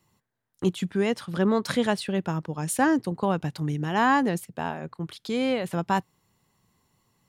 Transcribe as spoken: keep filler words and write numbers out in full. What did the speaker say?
Et tu peux être vraiment très rassuré par rapport à ça. Ton corps va pas tomber malade, c'est pas, heu, compliqué, ça va pas